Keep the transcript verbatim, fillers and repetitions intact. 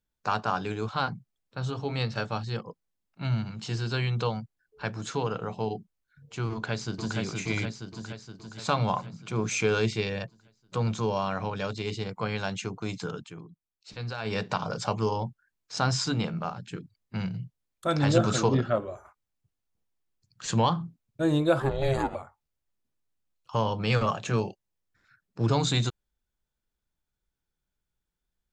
打打流流汗，但是后面才发现，哦嗯，其实这运动还不错的，然后就开始自己有去上网，就学了一些动作啊，然后了解一些关于篮球规则，就现在也打了差不多三四年吧，就嗯，那你应还是该很厉不错的。害吧？什么啊？那你应该很厉害吧？哦，没有啊，就普通水准。